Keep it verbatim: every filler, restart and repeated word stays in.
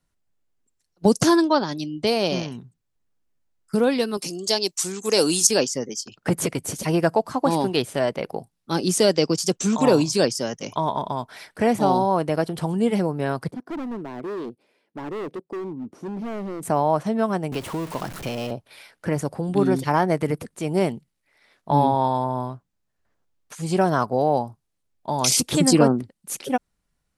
못하는 건 아닌데, 음. 그러려면 굉장히 불굴의 의지가 있어야 되지. 그치, 그치. 자기가 꼭 하고 싶은 어. 게 있어야 되고. 아, 있어야 되고, 진짜 불굴의 어. 의지가 있어야 돼. 어, 어, 어. 그래서 어. 내가 좀 정리를 해보면, 그 착하라는 말이, 말을 조금 분해해서 설명하는 게 좋을 것 같아. 그래서 공부를 음. 잘하는 애들의 특징은, 어, 음. 부지런하고, 어, 시키는 부지런. 것, 시키라고